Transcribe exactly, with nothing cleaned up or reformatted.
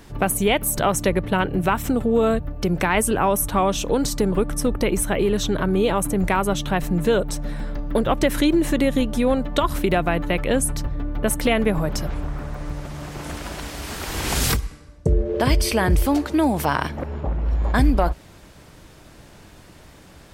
Was jetzt aus der geplanten Waffenruhe, dem Geiselaustausch und dem Rückzug der israelischen Armee aus dem Gazastreifen wird und ob der Frieden für die Region doch wieder weit weg ist, das klären wir heute. Deutschlandfunk Nova. Unboxing.